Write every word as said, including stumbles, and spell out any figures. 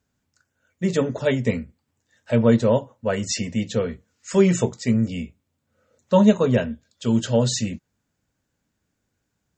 呢種規定係為咗維持秩序、恢復正義。當一個人做錯事，